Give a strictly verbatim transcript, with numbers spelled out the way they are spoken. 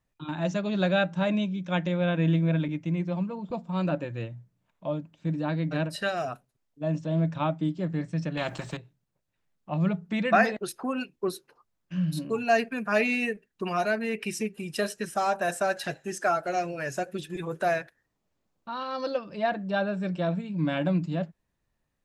हाँ, ऐसा कुछ लगा था ही नहीं कि कांटे वगैरह रेलिंग वगैरह लगी थी नहीं, तो हम लोग उसको फांद आते थे और फिर जाके घर अच्छा लंच टाइम में खा पी के फिर से चले आते थे। और हम लोग पीरियड भाई, में स्कूल उस स्कूल लाइफ में भाई तुम्हारा भी किसी टीचर्स के साथ ऐसा छत्तीस का आंकड़ा हो, ऐसा कुछ भी होता है? हाँ मतलब यार ज्यादा सिर क्या थी, मैडम थी यार,